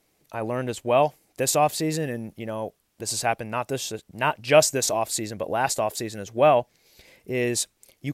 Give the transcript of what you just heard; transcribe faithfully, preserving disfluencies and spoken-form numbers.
I learned as well this offseason, and, you know, this has happened not this not just this offseason, but last offseason as well, is you